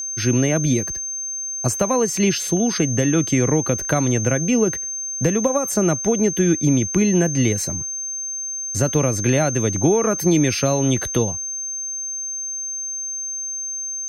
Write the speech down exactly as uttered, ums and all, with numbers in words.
жимный объект. Оставалось лишь слушать далекий рокот камня-дробилок да любоваться на поднятую ими пыль над лесом. Зато разглядывать город не мешал никто.